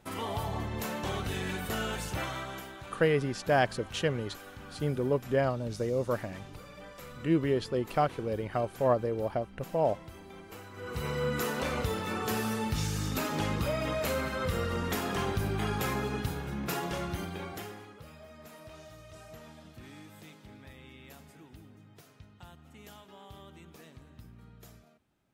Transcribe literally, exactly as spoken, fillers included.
Crazy stacks of chimneys seem to look down as they overhang, dubiously calculating how far they will have to fall.